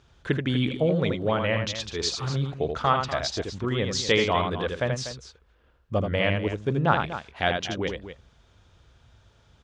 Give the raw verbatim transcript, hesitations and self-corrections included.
Could be only one end to this unequal contest if Brienne stayed on the defensive. The man with the knife had to win.